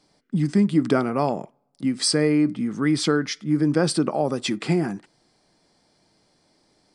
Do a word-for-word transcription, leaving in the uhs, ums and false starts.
You think you've done it all. You've saved, you've researched, you've invested all that you can.